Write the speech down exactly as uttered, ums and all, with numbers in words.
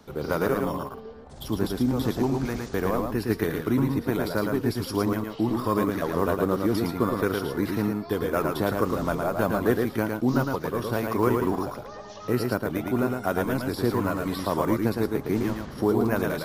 verdadero amor. Su destino se cumple, pero antes de que el príncipe la salve de su sueño, un joven que Aurora conoció sin conocer su origen, deberá luchar con la malvada Maléfica, una poderosa y cruel bruja. Esta película, además de ser una de mis favoritas de pequeño, fue una de las